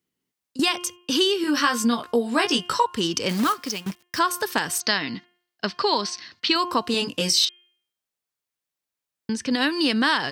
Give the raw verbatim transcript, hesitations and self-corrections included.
Yet he who has not already copied in marketing cast the first stone. Of course, pure copying is sh- can only emerge